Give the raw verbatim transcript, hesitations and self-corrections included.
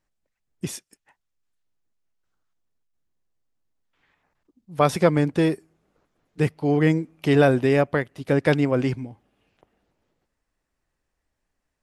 Y s- básicamente descubren que la aldea practica el canibalismo.